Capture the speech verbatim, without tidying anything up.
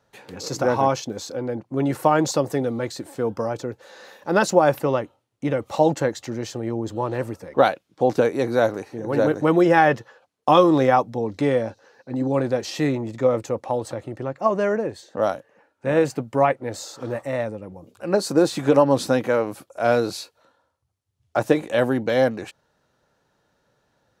It's just exactly. a harshness. And then when you find something that makes it feel brighter, and that's why I feel like, you know, Pultex traditionally always won everything. Right, Pultex, exactly. You know, when, exactly. when we had only outboard gear and you wanted that sheen, you'd go over to a Pultex and you'd be like, oh, there it is. Right. There's the brightness and the air that I want. And this, this you could almost think of as, I think every band is